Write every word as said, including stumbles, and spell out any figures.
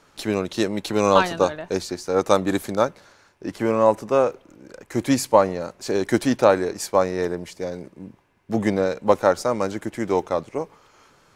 iki bin on iki iki bin on altıda eşleştiler. Zaten biri final. iki bin on altıda kötü İspanya, şey, kötü İtalya İspanya'yı elemişti. Yani bugüne bakarsan bence kötüydü o kadro.